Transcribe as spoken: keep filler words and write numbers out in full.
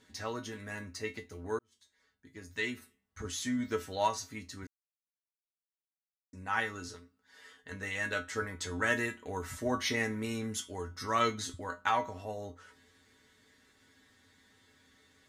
Intelligent men take it the worst because they pursue the philosophy to nihilism, and they end up turning to Reddit or four chan memes or drugs or alcohol